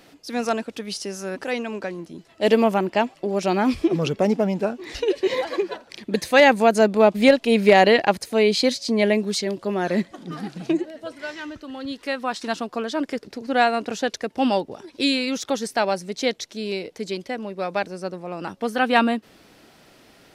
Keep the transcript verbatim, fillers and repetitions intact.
Związanych oczywiście z krainą Galindii. Rymowanka ułożona. A może pani pamięta? By twoja władza była wielkiej wiary, a w twojej sierści nie lęgły się komary. Pozdrawiamy tu Monikę, właśnie naszą koleżankę, która nam troszeczkę pomogła. I już korzystała z wycieczki tydzień temu i była bardzo zadowolona. Pozdrawiamy.